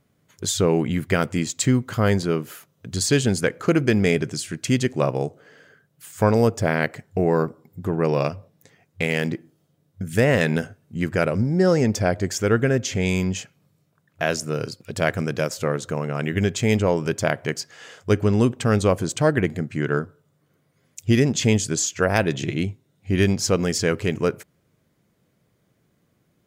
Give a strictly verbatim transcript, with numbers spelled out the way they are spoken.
So you've got these two kinds of decisions that could have been made at the strategic level, frontal attack or guerrilla, and then you've got a million tactics that are going to change as the attack on the Death Star is going on. You're going to change all of the tactics. Like when Luke turns off his targeting computer, he didn't change the strategy. He didn't suddenly say, okay, let